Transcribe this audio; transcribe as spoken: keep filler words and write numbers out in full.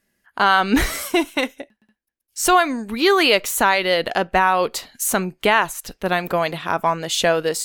Um, so I'm really excited about some guests that I'm going to have on the show this